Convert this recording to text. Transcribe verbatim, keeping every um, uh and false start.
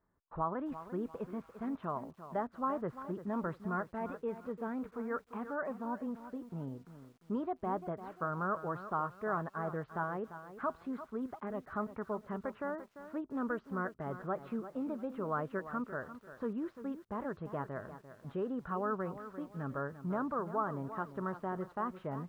Quality sleep is essential. That's why the Sleep Number Smart Bed is designed for your ever-evolving sleep needs. Need a bed that's firmer or softer on either side? Helps you sleep at a comfortable temperature? Sleep Number Smart Beds let you individualize your comfort, so you sleep better together. J D Power ranks Sleep Number number one in customer satisfaction